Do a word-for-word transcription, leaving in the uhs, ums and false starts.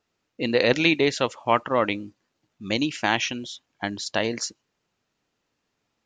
In the early days of hot rodding, many fashions and styles